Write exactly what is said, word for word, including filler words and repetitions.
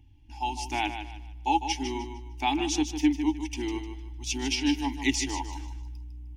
holds that Oak True, founders of Timbuktu, was originally from Israel.